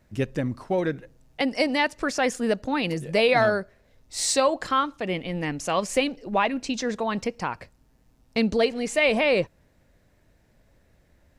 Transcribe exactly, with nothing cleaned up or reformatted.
get them quoted. And and that's precisely the point, is they are yeah. so confident in themselves. Same. Why do teachers go on TikTok and blatantly say, hey,